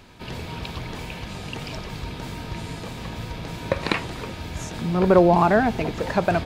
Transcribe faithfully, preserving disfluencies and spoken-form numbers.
A little bit of water. I think it's a cup and a